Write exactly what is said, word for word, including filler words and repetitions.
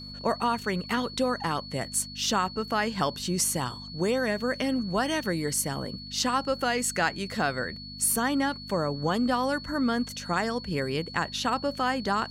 or offering outdoor outfits, Shopify helps you sell. Wherever and whatever you're selling, Shopify's got you covered. Sign up for a one dollar per month trial period at shopify dot